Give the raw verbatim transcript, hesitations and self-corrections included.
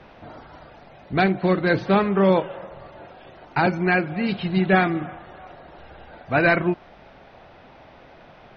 من کردستان رو از نزدیک دیدم و در رو